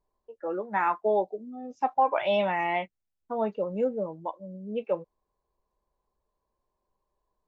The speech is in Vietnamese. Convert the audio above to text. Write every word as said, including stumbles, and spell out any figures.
Cái kiểu lúc nào cô cũng support bọn em mà, xong rồi kiểu như kiểu bọn như kiểu